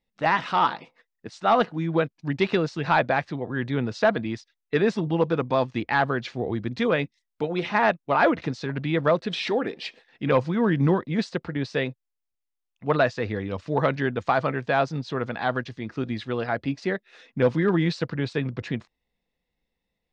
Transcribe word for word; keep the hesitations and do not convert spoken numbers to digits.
that high. It's not like we went ridiculously high back to what we were doing in the seventies. It is a little bit above the average for what we've been doing, but we had what I would consider to be a relative shortage. You know, if we were used to producing, what did I say here? You know, four hundred to five hundred thousand, sort of an average if you include these really high peaks here. You know, if we were used to producing between